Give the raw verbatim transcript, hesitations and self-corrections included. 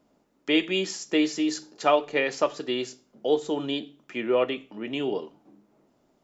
Baby Stacey's childcare subsidies also need periodic renewal.